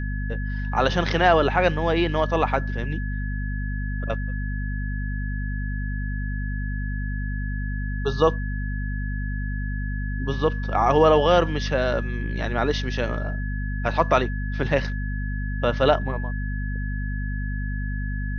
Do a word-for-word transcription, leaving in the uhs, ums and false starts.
علشان خناقه ولا حاجه، ان هو ايه، ان هو يطلع حد، فاهمني؟ ف- بالظبط. بالظبط، هو لو غير مش ه... يعني معلش مش ه... هتحط عليه في الاخر. ف- فلا ما... ما